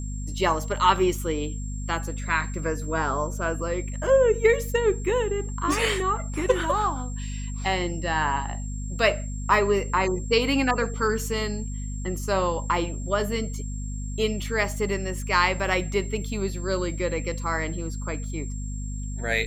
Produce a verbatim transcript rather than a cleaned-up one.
jealous, but obviously that's attractive as well. So I was like, oh, you're so good and I'm not good at all. And uh but I was I was dating another person, and so I wasn't interested in this guy, but I did think he was really good at guitar and he was quite cute. Right.